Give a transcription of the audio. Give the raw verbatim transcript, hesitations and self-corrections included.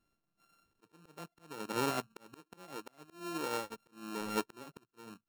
بكون ببطل وبلعب بكرة وبعده في الوقت الفلاني.